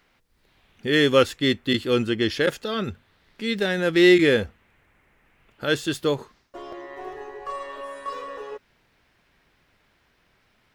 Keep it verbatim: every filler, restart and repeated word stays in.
He, was geht dich unser Geschäft an? Geh deiner Wege, heißt es doch.